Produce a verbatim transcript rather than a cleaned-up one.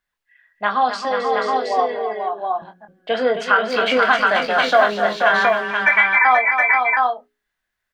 然后是，然后是我我就是长期去看的一个兽医，兽医他。